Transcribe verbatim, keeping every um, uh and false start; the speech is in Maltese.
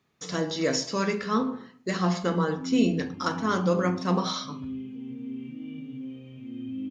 nostalġija storika li ħafna Maltin għad għandhom rabta magħha.